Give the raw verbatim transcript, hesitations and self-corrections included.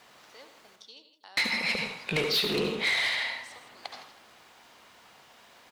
Literally.